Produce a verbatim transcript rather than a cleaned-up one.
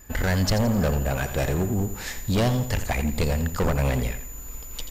rancangan undang-undang atau R U U yang terkait dengan kewenangannya.